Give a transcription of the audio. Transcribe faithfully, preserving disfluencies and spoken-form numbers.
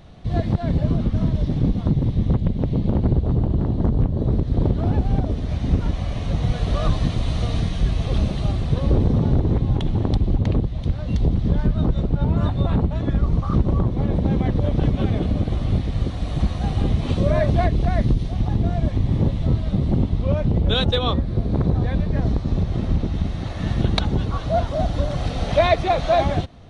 Dă-te, mă! Stai, stai, stai!